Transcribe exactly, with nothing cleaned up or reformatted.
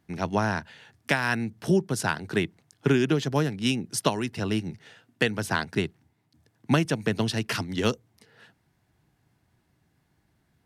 ครับว่าการพูดภาษาอังกฤษหรือโดยเฉพาะอย่างยิ่ง storytelling เป็นภาษาอังกฤษไม่จำเป็นต้องใช้คำเยอะ